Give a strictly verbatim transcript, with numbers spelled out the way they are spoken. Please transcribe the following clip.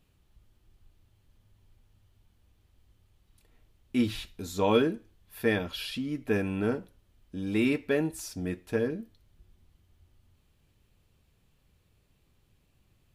Ich soll verschiedene Lebensmittel